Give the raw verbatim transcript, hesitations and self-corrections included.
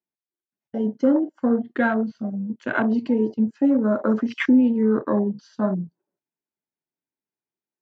They then forced Gaozong to abdicate in favor of his three-year-old son.